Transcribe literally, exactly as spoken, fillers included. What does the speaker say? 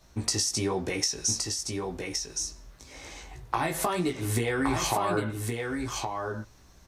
to steal bases, to steal bases. I find it very I hard, find it very hard